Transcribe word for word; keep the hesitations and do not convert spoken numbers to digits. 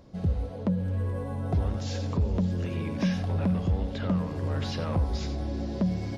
Once gold leaves, we'll have the whole town to ourselves.